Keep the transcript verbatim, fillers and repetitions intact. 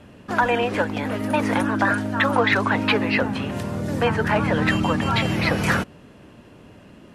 二零零九年，魅族 M 八中国首款智能手机，魅族开启了中国的智能手机行。